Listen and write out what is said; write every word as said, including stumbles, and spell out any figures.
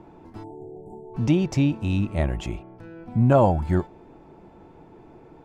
D T E Energy. Know your